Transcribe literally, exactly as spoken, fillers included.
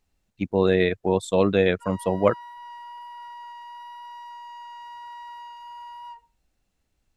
tipo de juego Soul de From Software.